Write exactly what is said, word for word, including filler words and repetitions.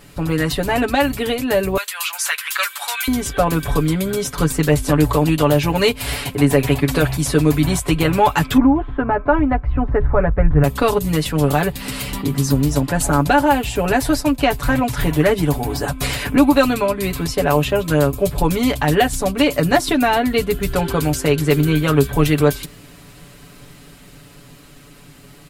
L'Assemblée nationale, malgré la loi d'urgence agricole promise par le Premier ministre Sébastien Lecornu dans la journée. Les agriculteurs qui se mobilisent également à Toulouse ce matin. Une action cette fois à l'appel de la coordination rurale. Ils ont mis en place un barrage sur l'A soixante-quatre à l'entrée de la Ville Rose. Le gouvernement, lui, est aussi à la recherche d'un compromis à l'Assemblée nationale. Les députés ont commencé à examiner hier le projet de loi de finances